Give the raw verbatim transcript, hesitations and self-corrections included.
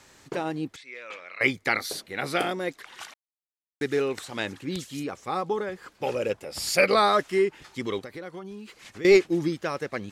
Tání přijel rejtarsky na zámek, by byl v samém kvítí a fáborech, povedete sedláky, ti budou taky na koních, vy uvítáte paní